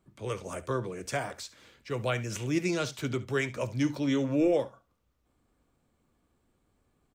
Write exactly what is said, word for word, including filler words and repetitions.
political hyperbole, attacks, Joe Biden is leading us to the brink of nuclear war.